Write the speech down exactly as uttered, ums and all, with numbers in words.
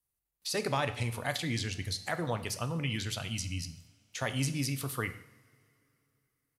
Say goodbye to paying for extra users because everyone gets unlimited users on EasyBeasy. Try EasyBeasy for free.